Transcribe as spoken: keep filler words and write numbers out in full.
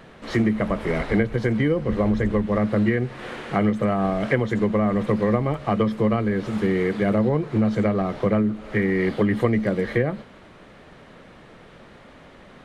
sin discapacidad. En este sentido, pues vamos a incorporar también a nuestra, hemos incorporado a nuestro programa a dos corales de, de Aragón. Una será la coral eh, polifónica de Egea,